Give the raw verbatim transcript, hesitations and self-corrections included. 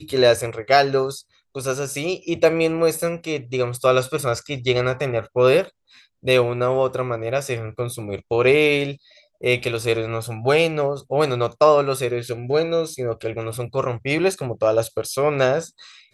y que le hacen regalos, cosas así, y también muestran que, digamos, todas las personas que llegan a tener poder, de una u otra manera se dejan consumir por él, eh, que los héroes no son buenos, o bueno, no todos los héroes son buenos, sino que algunos son corrompibles, como todas las personas.